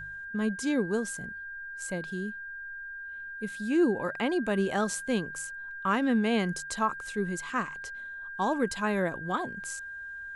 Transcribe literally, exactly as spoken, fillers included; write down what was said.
"My dear Wilson," said he, "if you or anybody else thinks I'm a man to talk through his hat, I'll retire at once."